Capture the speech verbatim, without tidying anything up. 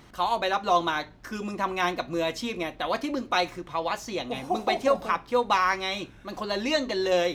เขาเอาไปรับรองมาคือมึงทำงานกับมืออาชีพไงแต่ว่าที่มึงไปคือภาวะเสี่ยงไงมึงไปเที่ยวผับเที่ยวบาร์ไงมันคนละเรื่องกันเลย